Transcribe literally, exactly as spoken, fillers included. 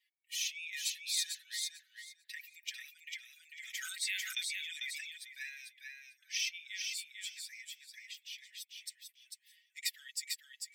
She is considering taking a job in New Jersey. Everything is bad. She is experiencing, experiencing, experiencing.